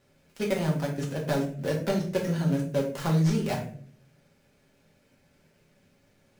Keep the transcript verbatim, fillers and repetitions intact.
skickade hem faktiskt ett bälte, ett bälte från hennes detaljer.